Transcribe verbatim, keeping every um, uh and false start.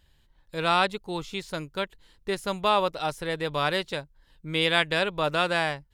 राजकोशी संकट ते संभावत असरै दे बारे च मेरा डर बधा दा ऐ।